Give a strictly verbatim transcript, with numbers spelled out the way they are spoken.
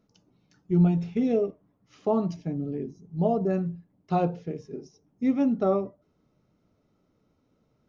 You might hear font families more than typefaces, even though